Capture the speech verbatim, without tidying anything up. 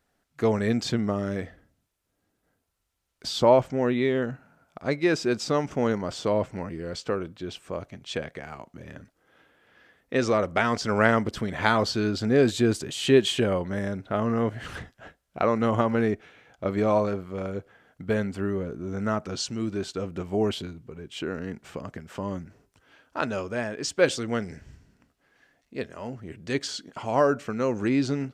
going into my sophomore year, I guess at some point in my sophomore year, I started to just fucking check out, man. There's a lot of bouncing around between houses, and it was just a shit show, man. I don't know if, I don't know how many of y'all have uh, been through it. They're not the smoothest of divorces, but it sure ain't fucking fun. I know that, especially when, you know, your dick's hard for no reason.